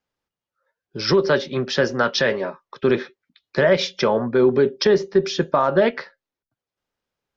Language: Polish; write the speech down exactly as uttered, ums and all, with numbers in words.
Rzucać im przeznaczenia, których treścią byłby czysty przypadek?